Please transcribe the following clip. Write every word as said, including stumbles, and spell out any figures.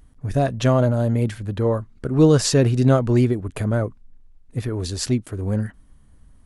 With that, John and I made for the door, but Willis said he did not believe it would come out, if it was asleep for the winter.